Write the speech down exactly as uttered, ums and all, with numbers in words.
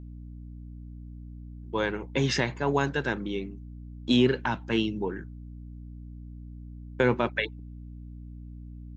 Bueno, y sabes que aguanta también ir a paintball. Pero para